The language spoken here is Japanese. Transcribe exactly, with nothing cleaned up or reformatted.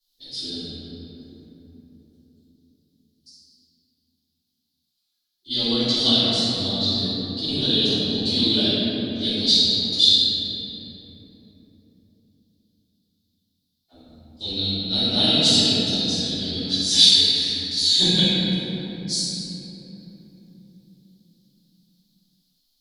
それでもいや、割とはい、そんな感じで、筋肉が出るとごキロぐらい増えました、今年。こんな、な何をしてるんですかね、今、普通して。